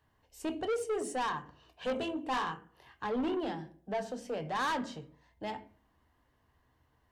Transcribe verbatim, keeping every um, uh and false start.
Se precisar rebentar a linha da sociedade, né,